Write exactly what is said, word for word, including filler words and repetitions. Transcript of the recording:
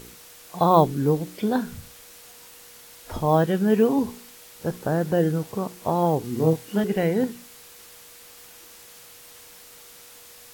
avlåtelig. Ta det med ro. Dette er bare noe avlåtelig greier.